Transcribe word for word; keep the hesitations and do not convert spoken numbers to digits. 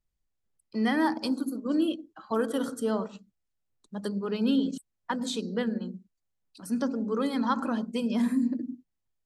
ان انا انتوا تدوني حريه الاختيار، ما تجبرنيش، محدش يجبرني. بس انتوا تجبروني انا هكره الدنيا.